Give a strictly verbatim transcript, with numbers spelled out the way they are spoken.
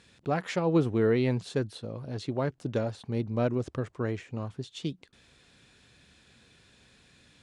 Blackshaw was weary and said so, as he wiped the dust made mud with perspiration off his cheek.